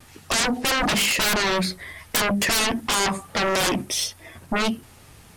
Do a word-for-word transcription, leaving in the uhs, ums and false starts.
Open the shutters and turn off the lights. We